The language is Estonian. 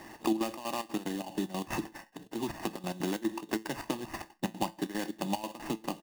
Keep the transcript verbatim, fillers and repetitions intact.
tuulekaara tööabinõusid, tõhustada nende leviku tõkestamist ning motiveerida maakasutajat